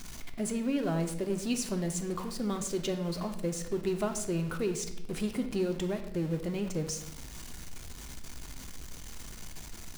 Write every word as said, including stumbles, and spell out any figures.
as he realized that his usefulness in the Quartermaster General's office would be vastly increased if he could deal directly with the natives.